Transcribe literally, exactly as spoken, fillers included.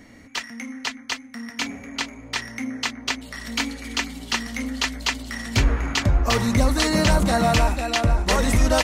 All the girls in the dance, galala. Body to the